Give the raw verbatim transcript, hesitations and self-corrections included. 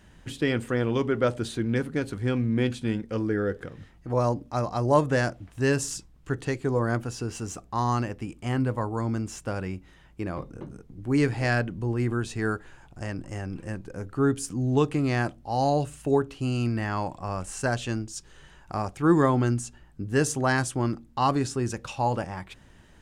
Understand, Fran, a little bit about the significance of him mentioning Illyricum. Well, I, I love that this particular emphasis is on at the end of our Roman study. You know, we have had believers here and, and, and uh, groups looking at all fourteen now uh, sessions uh, through Romans. This last one obviously is a call to action.